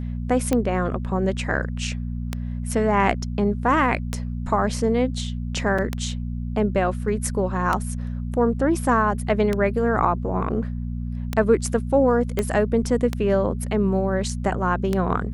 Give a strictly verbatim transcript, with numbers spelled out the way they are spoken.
facing down upon the church, so that, in fact, parsonage, church, and Belfried Schoolhouse form three sides of an irregular oblong, of which the fourth is open to the fields and moors that lie beyond.